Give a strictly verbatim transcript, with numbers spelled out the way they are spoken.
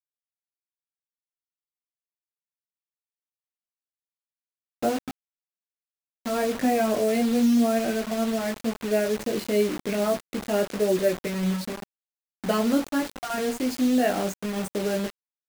Harika ya, o evin var, araban var, çok güzel bir şey, rahat bir tatil olacak benim için. Damlataş mağarası için de aslında hastalarını